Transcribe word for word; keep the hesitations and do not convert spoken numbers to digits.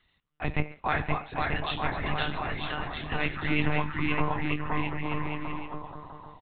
I think I think I create